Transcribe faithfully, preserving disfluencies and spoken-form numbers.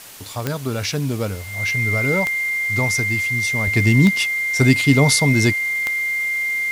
au travers de la chaîne de valeur. La chaîne de valeur, dans sa définition académique, ça décrit l'ensemble des activités